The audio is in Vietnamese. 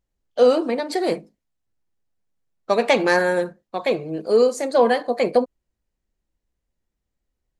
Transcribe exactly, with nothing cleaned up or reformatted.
Ừ, mấy năm trước này có cái cảnh mà có cảnh, ừ xem rồi đấy, có cảnh tông.